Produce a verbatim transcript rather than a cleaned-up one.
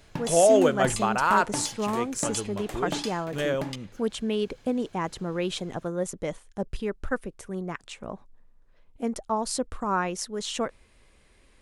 call é mais barato se tiver que fazer alguma coisa. É um... which made any admiration of Elizabeth appear perfectly natural. And all surprise was short